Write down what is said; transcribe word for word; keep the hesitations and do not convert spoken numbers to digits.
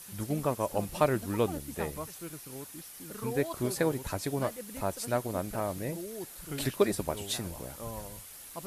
누군가가 언팔을 눌렀는데 근데 그 세월이 다 지고 나, 다 지나고 난 다음에 길거리에서 마주치는 거야.